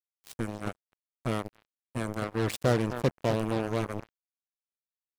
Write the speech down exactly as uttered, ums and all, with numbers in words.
and uh, um, and uh, we're starting football in oh eleven.